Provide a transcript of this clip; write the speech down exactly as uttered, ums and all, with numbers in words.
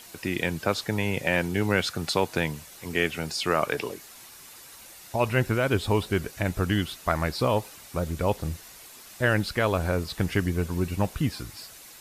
in Tuscany and numerous consulting engagements throughout Italy. I'll Drink to That is hosted and produced by myself, Levy Dalton. Aaron Scala has contributed original pieces.